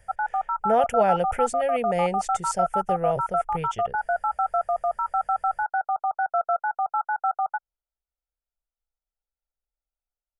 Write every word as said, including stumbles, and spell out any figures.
not while a prisoner remains to suffer the wrath of prejudice.